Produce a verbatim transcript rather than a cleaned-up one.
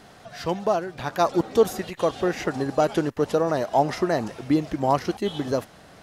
সোমবার ঢাকা উত্তর city corporation নির্বাচনী প্রচারণায় অংশ নেন বিএনপি মহাসচিব মির্জা